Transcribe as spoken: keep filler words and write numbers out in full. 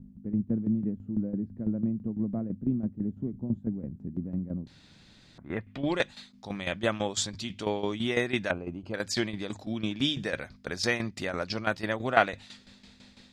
per intervenire sul riscaldamento globale prima che le sue conseguenze divengano. Eppure, come abbiamo sentito ieri dalle dichiarazioni di alcuni leader presenti alla giornata inaugurale,